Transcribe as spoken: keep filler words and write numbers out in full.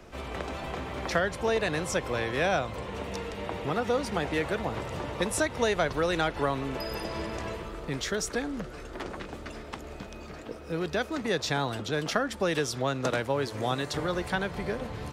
Charge Blade and Insect Glaive, yeah. One of those might be a good one. Insect Glaive I've really not grown interest in. It would definitely be a challenge, and Charge Blade is one that I've always wanted to really kind of be good at.